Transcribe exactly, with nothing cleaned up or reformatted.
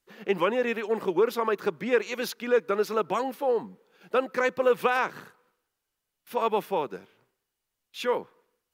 En wanneer hierdie ongehoorsaamheid gebeur, ewe skielik, dan is hulle bang vir hom. Dan kruip hulle weg vir Abba Vader. Sjoe,